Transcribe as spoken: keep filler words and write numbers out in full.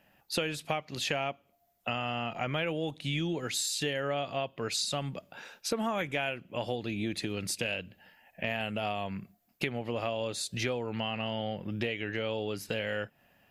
So I just popped to the shop. Uh, I might have woke you or Sarah up or some somehow I got a hold of you two instead, and um, came over to the house. Joe Romano, the Dagger Joe, was there.